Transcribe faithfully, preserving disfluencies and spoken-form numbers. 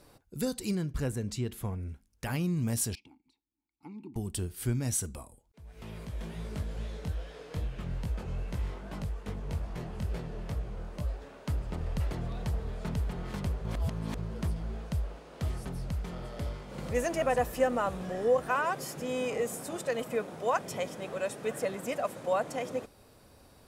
wird Ihnen präsentiert von Dein Messestand. Angebote für Messebau. Wir sind hier bei der Firma Morad, die ist zuständig für Bohrtechnik oder spezialisiert auf Bohrtechnik.